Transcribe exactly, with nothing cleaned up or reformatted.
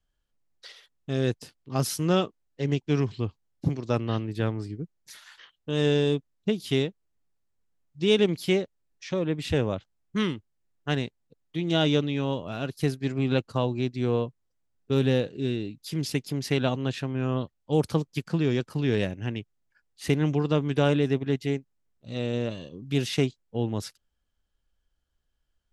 Evet. Aslında emekli ruhlu. Buradan da anlayacağımız gibi. Ee, peki diyelim ki şöyle bir şey var. Hmm, hani dünya yanıyor, herkes birbiriyle kavga ediyor. Böyle e, kimse kimseyle anlaşamıyor. Ortalık yıkılıyor, yakılıyor yani. Hani senin burada müdahale edebileceğin e, bir şey olması